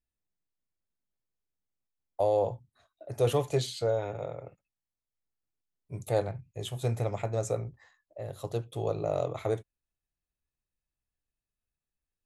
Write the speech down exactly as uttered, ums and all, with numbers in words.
اه. انت ما شفتش آه، فعلا شفت انت لما حد مثلا آه، خطيبته ولا حبيبته